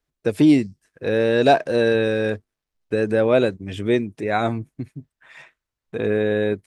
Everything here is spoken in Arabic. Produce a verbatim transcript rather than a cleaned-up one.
تفيد. آه لا آه ده ده ولد مش بنت يا عم. آه